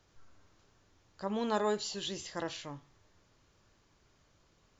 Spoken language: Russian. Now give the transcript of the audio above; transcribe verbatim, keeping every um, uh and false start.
кому нарой всю жизнь хорошо